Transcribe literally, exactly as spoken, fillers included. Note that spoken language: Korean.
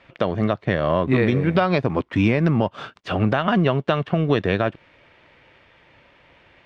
다고 생각해요. 그 예. 민주당에서 뭐 뒤에는 뭐 정당한 영장 청구에 대해 가지고